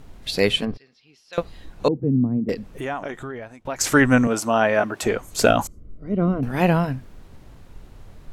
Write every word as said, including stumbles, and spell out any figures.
conversations. He's so open-minded. Yeah, I agree. I think Lex Fridman was my number two. So right on, right on.